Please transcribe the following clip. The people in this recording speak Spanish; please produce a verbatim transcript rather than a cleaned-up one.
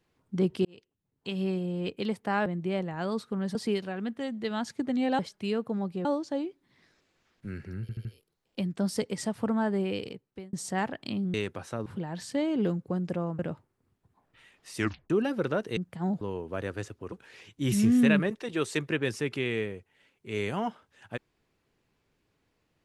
de que eh, él estaba vendía helados con eso. Sí, realmente de más que tenía el vestido como que helados ahí. Ujú. Entonces, esa forma de pensar en He pasado. camuflarse lo encuentro, pero Sí, yo la verdad he en camuflaje. pasado varias veces por... Y sinceramente yo siempre pensé que... eh, oh,